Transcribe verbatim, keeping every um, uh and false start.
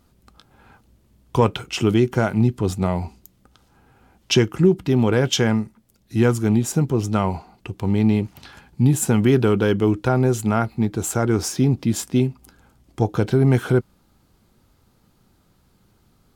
kot človeka ni poznal. Če kljub temu reče, jaz ga nisem poznal, to pomeni, nisem vedel, da je bil ta neznatni tesarjev sin tisti, po katerem je hrep.